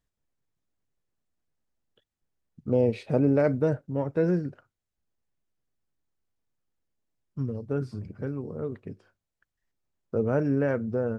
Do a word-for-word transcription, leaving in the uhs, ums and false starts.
ماشي، هل اللاعب ده معتزل؟ معتزل، حلو أوي كده. طب هل اللاعب ده